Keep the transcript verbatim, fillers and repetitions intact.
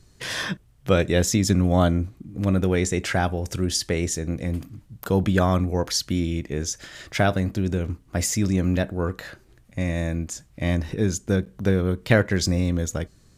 But yeah, season one, one of the ways they travel through space and, and go beyond warp speed is traveling through the mycelium network. And and his the the character's name is like